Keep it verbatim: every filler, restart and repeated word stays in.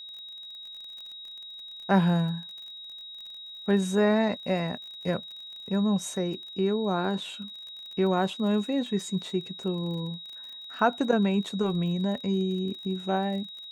Aham. Pois é, é, eu eu não sei, eu acho eu acho não, eu vejo isso em ti que tu rapidamente domina e e vai